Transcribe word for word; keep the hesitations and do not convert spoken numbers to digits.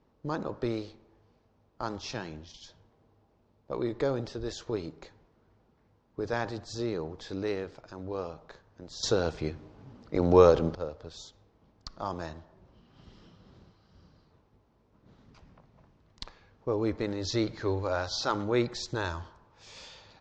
might not be unchanged, but we go into this week with added zeal to live and work and serve you in word and purpose. Amen. Well, we've been in Ezekiel uh, some weeks now,